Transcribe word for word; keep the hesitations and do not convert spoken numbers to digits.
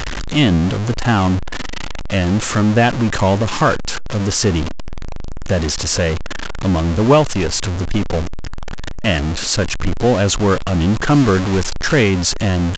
end of the town, and from that we call the heart of the city, that is to say, among the wealthiest of the people, and such people as were unencumbered with trades and